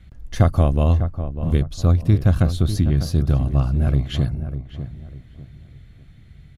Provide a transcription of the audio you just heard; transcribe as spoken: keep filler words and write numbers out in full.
چکاوا، وبسایت تخصصی صدا و نریشن.